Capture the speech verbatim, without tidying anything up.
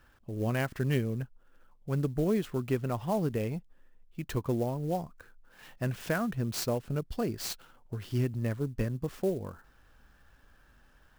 One afternoon, when the boys were given a holiday, he took a long walk, and found himself in a place where he had never been before.